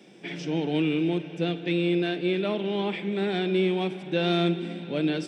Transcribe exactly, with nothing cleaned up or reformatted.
احشروا المتقين إلى الرحمن وفدا ونسأل